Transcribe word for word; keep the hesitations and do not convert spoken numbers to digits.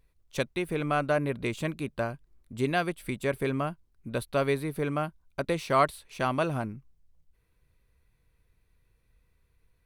ਛੱਤੀ ਫਿਲਮਾਂ ਦਾ ਨਿਰਦੇਸ਼ਨ ਕੀਤਾ, ਜਿਨ੍ਹਾਂ ਵਿੱਚ ਫੀਚਰ ਫਿਲਮਾਂ, ਦਸਤਾਵੇਜ਼ੀ ਫਿਲਮਾਂ ਅਤੇ ਸ਼ਾਰਟਸ ਸ਼ਾਮਲ ਹਨ।